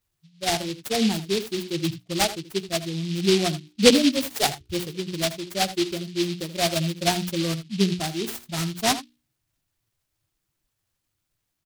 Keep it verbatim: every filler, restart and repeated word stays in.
dari tema Gesù vincolato cifra de un milion. Gelindu-Steag, președintele Asociației pentru Integrarea Migranților din Paris, Franța,